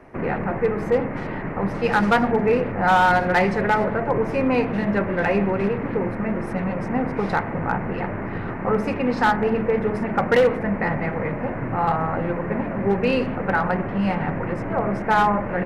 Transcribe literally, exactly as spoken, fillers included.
गया था। फिर उससे उसकी अनबन हो गई, लड़ाई झगड़ा होता था। उसी में एक दिन जब लड़ाई हो रही थी तो उसमें गुस्से में उसने उसको चाकू मार दिया और उसी की निशानदेही पे जो उसने कपड़े उस दिन पहने हुए थे युवक ने वो भी बरामद किए हैं पुलिस ने और उसका